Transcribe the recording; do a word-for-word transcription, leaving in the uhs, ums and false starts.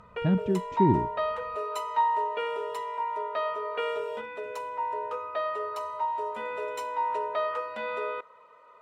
Chapter two.